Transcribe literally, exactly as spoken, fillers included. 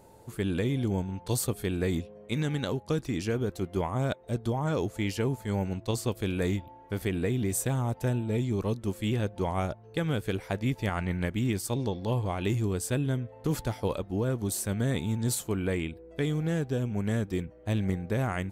في الليل ومنتصف الليل. إن من أوقات إجابة الدعاء الدعاء في جوف ومنتصف الليل، ففي الليل ساعة لا يرد فيها الدعاء، كما في الحديث عن النبي صلى الله عليه وسلم: تفتح أبواب السماء نصف الليل فينادى مناد هل من داع